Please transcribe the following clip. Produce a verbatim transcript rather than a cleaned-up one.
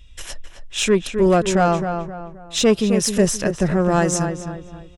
shrieked Bulatrao, shaking his fist at the horizon.